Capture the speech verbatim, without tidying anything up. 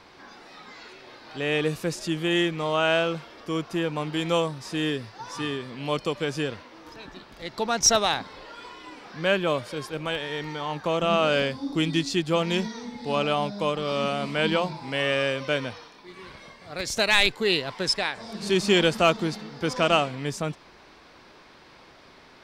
Les, les festivi, Noël, tutti, bambino, sì, sì, molto piacere. Senti, e come va? Meglio, se, se, ancora eh, quindici giorni, può andare ancora meglio, ma bene. Resterai qui a pescare? Sì, sì, resterò qui a pescare, mi sento